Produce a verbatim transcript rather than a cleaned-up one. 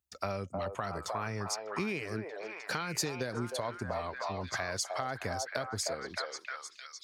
of my private clients and content that we've talked about on past podcast episodes.